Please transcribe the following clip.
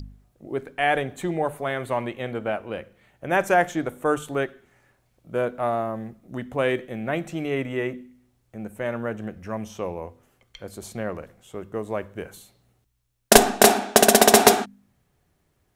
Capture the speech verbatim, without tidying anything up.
with adding two more flams on the end of that lick. And that's actually the first lick that um, we played in nineteen eighty-eight in the Phantom Regiment drum solo. That's a snare lick. So it goes like this.